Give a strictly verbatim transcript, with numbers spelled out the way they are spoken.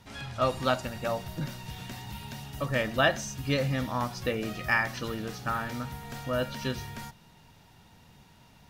Oh, that's gonna kill. Okay, let's get him off stage, actually, this time. Let's just...